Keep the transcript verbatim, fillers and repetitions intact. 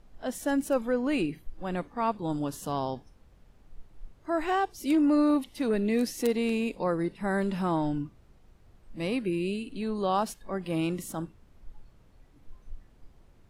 a sense of relief when a problem was solved. Perhaps you moved to a new city or returned home. Maybe you lost or gained some